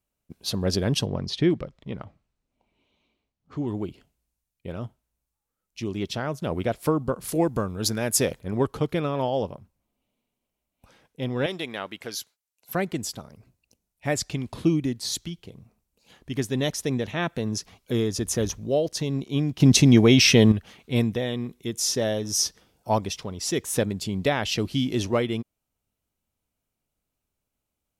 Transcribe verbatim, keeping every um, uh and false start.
some residential ones too, but you know, who are we? You know, Julia Childs? No, we got four, four burners and that's it. And we're cooking on all of them. And we're ending now because Frankenstein has concluded speaking. Because the next thing that happens is it says Walton in continuation, and then it says August twenty-sixth, seventeen dash. So he is writing